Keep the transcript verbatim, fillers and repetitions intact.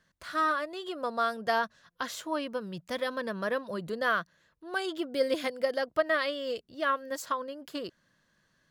ꯊꯥ ꯑꯅꯤꯒꯤ ꯃꯃꯥꯡꯗ ꯑꯁꯣꯏꯕ ꯃꯤꯇꯔ ꯑꯃꯅ ꯃꯔꯝ ꯑꯣꯏꯗꯨꯅ ꯃꯩꯒꯤ ꯕꯤꯜ ꯍꯦꯟꯒꯠꯂꯛꯄꯅ ꯑꯩ ꯌꯥꯝꯅ ꯁꯥꯎꯅꯤꯡꯈꯤ꯫